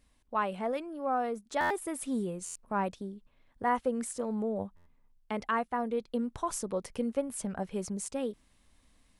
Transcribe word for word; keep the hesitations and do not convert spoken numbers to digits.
"Why, Helen, you are as jealous as he is," cried he, laughing still more, and I found it impossible to convince him of his mistake.